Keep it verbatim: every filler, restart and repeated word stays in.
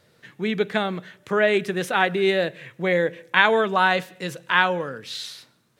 We become prey to this idea where our life is ours.